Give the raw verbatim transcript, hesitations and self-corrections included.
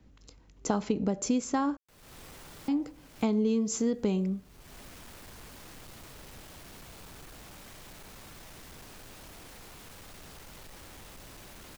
Taufik Batisah, and Lim Tze Peng.